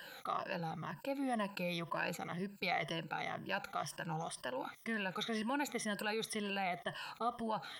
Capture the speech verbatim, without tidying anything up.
elämää kevyänä, keijukaisena, hyppiä eteenpäin ja jatkaa sitä nolostelua. Kyllä, koska siis monesti siinä tulee just silleen, että apua,